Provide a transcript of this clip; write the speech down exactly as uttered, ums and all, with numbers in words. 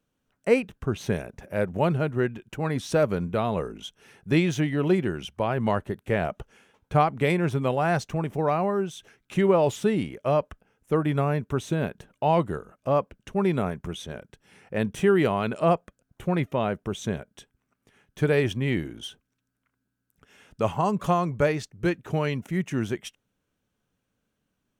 eight percent at one hundred twenty-seven dollars. These are your leaders by market cap. Top gainers in the last twenty-four hours, Q L C up thirty-nine percent, Augur up twenty-nine percent, and Tyrion up twenty-five percent. Today's news. The Hong Kong-based Bitcoin futures exchange